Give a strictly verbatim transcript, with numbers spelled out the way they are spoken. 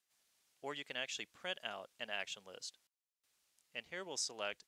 or you can actually print out an action list. And here we'll select